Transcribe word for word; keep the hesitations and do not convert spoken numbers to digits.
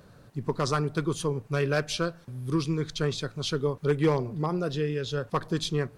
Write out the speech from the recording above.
i pokazaniu tego, co najlepsze w różnych częściach naszego regionu. Mam nadzieję, że faktycznie